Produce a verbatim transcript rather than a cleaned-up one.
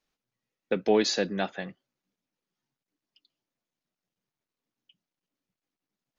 The boy said nothing.